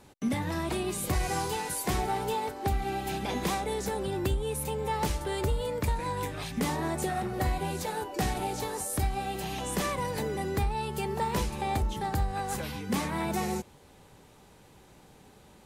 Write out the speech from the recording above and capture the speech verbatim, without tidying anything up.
너를 사랑해 사랑해 말 난 하루 종일 네 생각뿐인걸 너 좀 말해줘 말해줘 say 사랑한다 내게 말해줘 나랑